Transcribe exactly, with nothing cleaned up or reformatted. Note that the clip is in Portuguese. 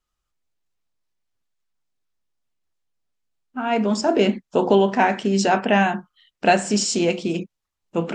Ai, bom saber. Vou colocar aqui já para para assistir aqui. Vou